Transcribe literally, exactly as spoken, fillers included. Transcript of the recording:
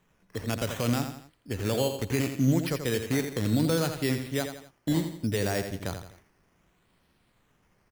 Es una persona, desde luego, que tiene mucho que decir en el mundo de la ciencia y de la ética.